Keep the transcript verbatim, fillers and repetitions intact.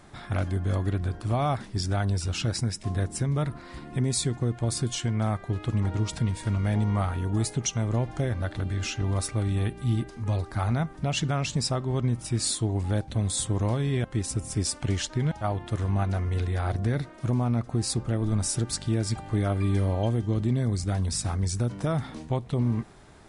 Radio Beograda dva, izdanje za šesnaesti decembar, emisiju koja je posvećena kulturnim i društvenim fenomenima jugoistočne Evrope, dakle bivše Jugoslavije i Balkana. Naši današnji sagovornici su Veton Suroi, pisac iz Prištine, autor romana Milijarder, romana koji se u prevodu na srpski jezik pojavio ove godine u izdanju Samizdata, potom